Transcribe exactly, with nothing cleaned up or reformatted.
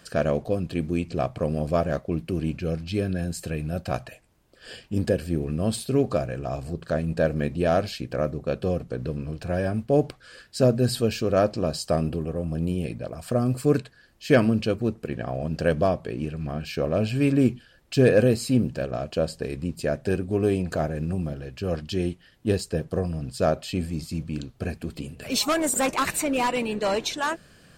care au contribuit la promovarea culturii georgiene în străinătate. Interviul nostru, care l-a avut ca intermediar și traducător pe domnul Traian Pop, s-a desfășurat la standul României de la Frankfurt și am început prin a o întreba pe Irma Șolașvili ce resimte la această ediție a târgului în care numele Georgiei este pronunțat și vizibil pretutindeni. Ich wohne seit achtzehn Jahren in Deutschland.